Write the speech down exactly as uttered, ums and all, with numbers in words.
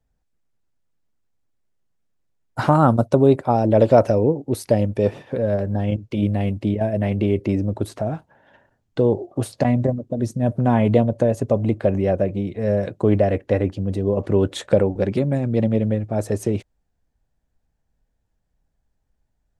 हाँ मतलब वो एक आ, लड़का था वो उस टाइम पे नाइनटी नाइनटी या नाइनटी एटीज में कुछ था। तो उस टाइम पे मतलब इसने अपना आइडिया मतलब ऐसे पब्लिक कर दिया था कि अ, कोई डायरेक्टर है कि मुझे वो अप्रोच करो करके, मैं मेरे मेरे मेरे पास ऐसे